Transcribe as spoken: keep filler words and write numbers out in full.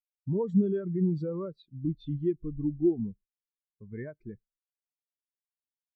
Можно ли организовать бытие по-другому? Вряд ли.